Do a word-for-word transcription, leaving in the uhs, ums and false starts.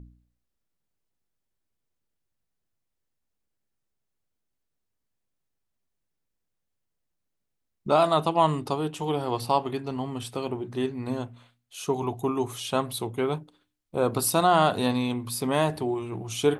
لا انا طبعا طبيعة شغلي هيبقى صعب جدا ان هم يشتغلوا بالليل، ان هي الشغل كله في الشمس وكده. آه، بس انا يعني سمعت و- والشركة